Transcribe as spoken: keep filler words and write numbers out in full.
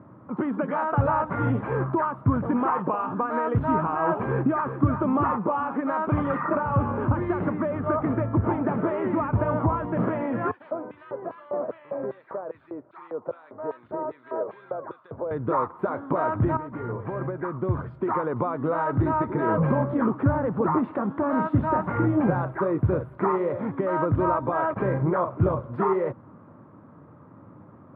Pis de Galații, tu asculti Maybach, Vanille și House. Eu ascult Maybach, în aprilie Strauss. Așa că vezi să când te cuprinde benzi, doar dăm cu alte benzi. Care zi scriu, trag gen B D V-ul. Dați-te voi doc, țac, pac, D V D-ul. Vorbe de duh, știi că le bag live din secret. Doc e lucrare, vorbești cam tare și ăștia scriu. Lasă-i să scrie, că ai văzut la bac tehnologie.